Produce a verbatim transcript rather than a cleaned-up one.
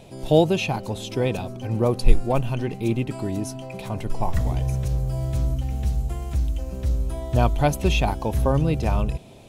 Pull the shackle straight up and rotate one hundred eighty degrees counterclockwise. Now press the shackle firmly down